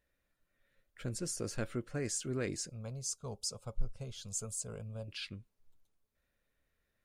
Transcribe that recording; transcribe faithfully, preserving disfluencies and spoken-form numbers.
Transistors have replaced relays in many scopes of application since their invention.